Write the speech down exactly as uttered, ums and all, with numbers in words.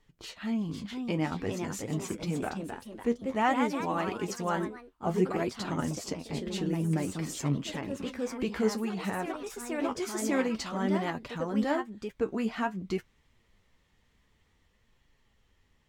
change, change in our business in, our business in, September. in September. But, but that, that is why it's one, one of the great times to actually make some change. Because we because have, we have not necessarily, not necessarily time in our calendar, but we have different